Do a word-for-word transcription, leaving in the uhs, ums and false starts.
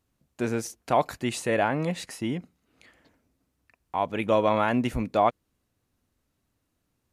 dass es taktisch sehr eng war. Aber ich glaube, am Ende des Tages